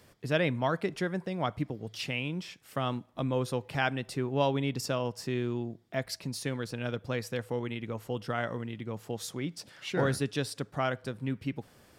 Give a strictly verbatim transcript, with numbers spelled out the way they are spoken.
Is that a market-driven thing, why people will change from a Mosel cabinet to, well, we need to sell to X consumers in another place, therefore we need to go full dry or we need to go full suite? Sure. Or is it just a product of new people